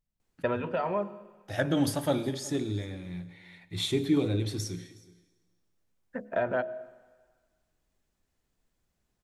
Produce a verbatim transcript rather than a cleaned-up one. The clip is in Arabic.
انت مزوق يا عمر؟ تحب مصطفى اللبس ال- الشتوي ولا اللبس الصيفي؟ انا